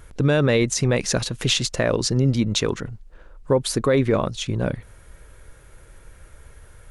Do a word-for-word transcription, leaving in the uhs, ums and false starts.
The mermaids he makes out of fishes' tails and Indian children. Robs the graveyards, you know.